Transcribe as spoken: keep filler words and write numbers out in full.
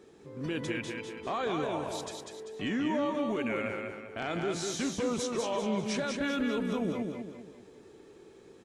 Admitted, I lost. You are the winner, and the super strong champion of the world.